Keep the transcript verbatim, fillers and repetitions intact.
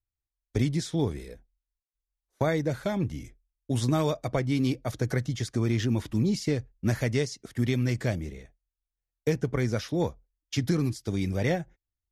Предисловие. Фаида Хамди узнала о падении автократического режима в Тунисе, находясь в тюремной камере. Это произошло четырнадцатого января